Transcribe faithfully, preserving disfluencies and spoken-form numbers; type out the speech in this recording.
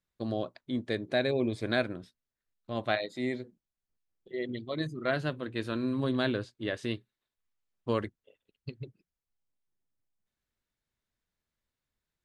como intentar evolucionarnos, como para decir, eh, mejoren su raza porque son muy malos y así. Porque